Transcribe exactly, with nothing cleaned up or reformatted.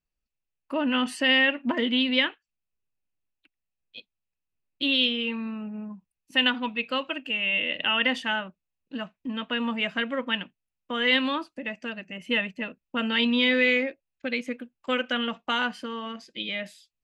conocer Valdivia y mm, se nos complicó porque ahora ya los- no podemos viajar, pero bueno, podemos, pero esto es lo que te decía, ¿viste? Cuando hay nieve, por ahí se c- cortan los pasos y es